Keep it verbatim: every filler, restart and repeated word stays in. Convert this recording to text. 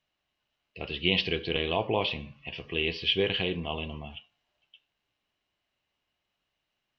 Dat is gjin strukturele oplossing en ferpleatst de swierrichheden allinnich mar.